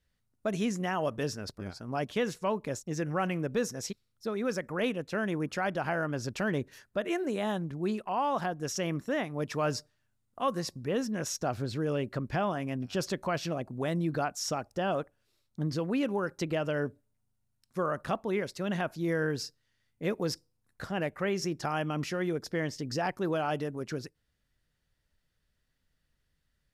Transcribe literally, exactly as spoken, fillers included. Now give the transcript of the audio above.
But he's now a business person. Yeah. Like his focus is in running the business. He, so he was a great attorney. We tried to hire him as attorney. But in the end, we all had the same thing, which was, oh, this business stuff is really compelling. And just a question of like when you got sucked out. And so we had worked together for a couple of years, two and a half years. It was kind of crazy time. I'm sure you experienced exactly what I did, which was